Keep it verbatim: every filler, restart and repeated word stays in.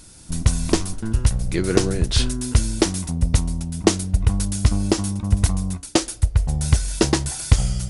Give it a rinse.